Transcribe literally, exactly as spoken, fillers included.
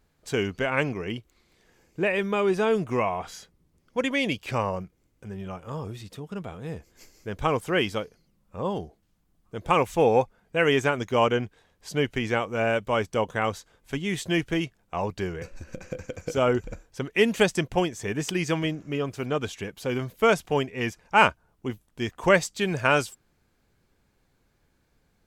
Two, a bit angry. Let him mow his own grass. What do you mean he can't? And then you're like, oh, who's he talking about here? Then panel three, he's like, oh. Then panel four, there he is out in the garden. Snoopy's out there by his doghouse. For you, Snoopy, I'll do it. So, some interesting points here. This leads on me, me onto another strip. So the first point is, ah, we've, the question has